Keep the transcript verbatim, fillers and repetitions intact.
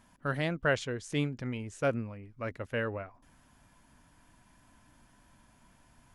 Her hand pressure seemed to me suddenly like a farewell.